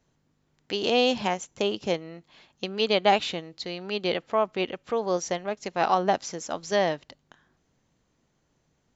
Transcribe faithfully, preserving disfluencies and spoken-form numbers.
P A has taken immediate action to immediate appropriate approvals and rectify all lapses observed